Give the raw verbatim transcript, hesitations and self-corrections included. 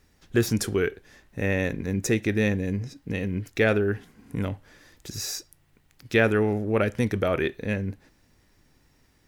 listen to it and, and take it in and, and gather, you know, just gather what I think about it. And